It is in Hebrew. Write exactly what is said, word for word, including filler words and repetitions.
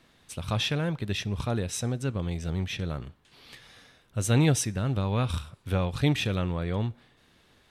ההצלחה שלהם כדי שנוכל ליישם את זה במיזמים שלנו. אז אני יוסי דן, והאורח והאורחים שלנו היום